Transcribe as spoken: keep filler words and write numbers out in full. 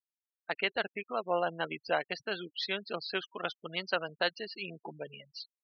Aquest article vol analitzar aquestes opcions i els seus corresponents avantatges i inconvenients.